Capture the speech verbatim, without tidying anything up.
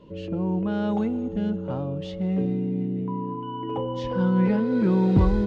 手马尾的好些，怅然如梦。